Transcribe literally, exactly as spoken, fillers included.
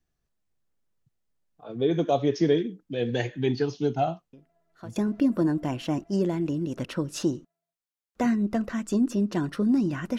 आ, मेरी तो काफी अच्छी रही, मैं बैक बेंचर्स में था। 好像并不能改善衣篮林里的臭气，但当它仅仅长出嫩芽的